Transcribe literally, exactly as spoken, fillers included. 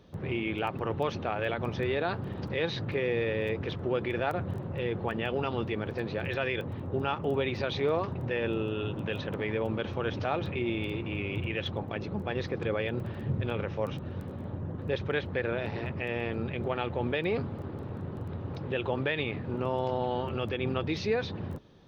I la proposta de la consellera és que, que es pugui cridar eh, quan hi ha una multiemergència, és a dir, una uberització del, del servei de bombers forestals i, i, i dels companys i companyes que treballen en el reforç. Després, per, en, en quant al conveni, del conveni no, no tenim notícies.